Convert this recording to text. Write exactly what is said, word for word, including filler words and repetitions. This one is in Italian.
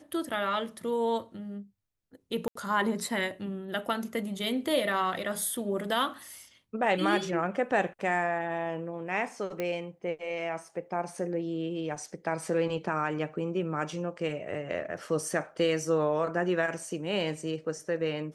Tra l'altro, mh, epocale, cioè mh, la quantità di gente era, era assurda. Beh, immagino E anche perché non è sovente aspettarseli- aspettarselo in Italia, quindi immagino che eh, fosse atteso da diversi mesi questo evento.